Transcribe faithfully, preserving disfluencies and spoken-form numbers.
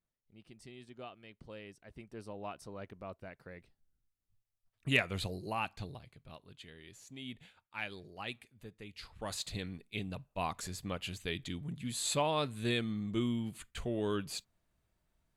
and he continues to go out and make plays, I think there's a lot to like about that, Craig. Yeah, there's a lot to like about L'Jarius Sneed. I like that they trust him in the box as much as they do. When you saw them move towards